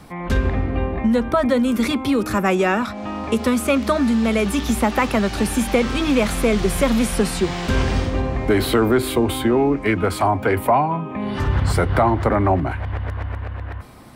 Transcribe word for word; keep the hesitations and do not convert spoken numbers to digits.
Ne pas donner de répit aux travailleurs est un symptôme d'une maladie qui s'attaque à notre système universel de services sociaux. Des services sociaux et de santé forts, c'est entre nos mains.